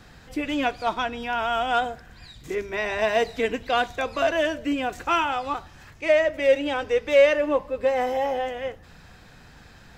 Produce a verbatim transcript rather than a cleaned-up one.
चिड़ियां कहानियां दे मैं झिड़का टब्बर दियां खावां के बेरियां दे बेर मुक गए।